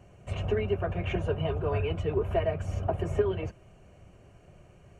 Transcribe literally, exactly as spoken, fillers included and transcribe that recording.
Three different pictures of him going into FedEx facilities.